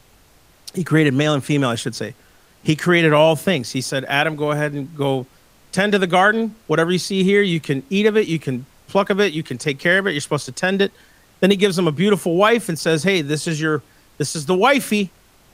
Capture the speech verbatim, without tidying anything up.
He created male and female, I should say. He created all things. He said, Adam, go ahead and go tend to the garden. Whatever you see here, you can eat of it. You can pluck of it. You can take care of it. You're supposed to tend it. Then he gives him a beautiful wife and says, hey, this is your, this is the wifey.